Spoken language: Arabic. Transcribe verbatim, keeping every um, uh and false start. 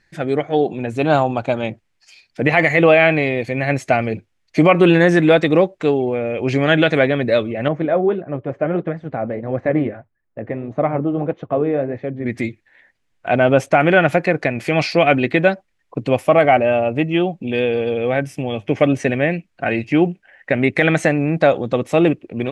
فبيروحوا منزلينها هم كمان. فدي حاجه حلوه يعني في ان احنا نستعملها. في برضو اللي نازل دلوقتي جروك و- وجيميناي دلوقتي بقى جامد قوي. يعني هو في الاول انا كنت بستعمله كنت بحسه تعبان، هو سريع لكن بصراحه ردوده ما كانتش قويه زي شات جي بي تي. انا بستعمله. انا فاكر كان في مشروع قبل كده كنت بتفرج على فيديو لواحد اسمه دكتور فضل سليمان على اليوتيوب، كان بيتكلم مثلا ان انت وانت بتصلي بت-